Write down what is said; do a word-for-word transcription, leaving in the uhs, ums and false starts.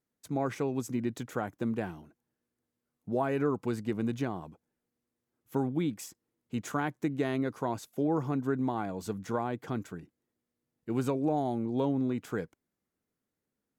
Marshall was needed to track them down. Wyatt Earp was given the job. For weeks, he tracked the gang across four hundred miles of dry country. It was a long, lonely trip.